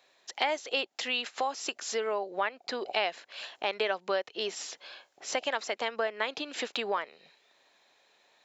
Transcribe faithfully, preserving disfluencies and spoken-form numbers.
S eight three four six zero one two F, and date of birth is second of September nineteen fifty-one.